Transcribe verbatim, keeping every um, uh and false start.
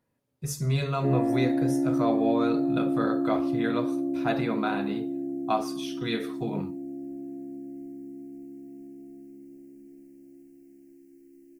Is mian liom mo bhuíochas a gá bháil le bhur gach iarlach Paddy O'Mahony as scríobhchuam.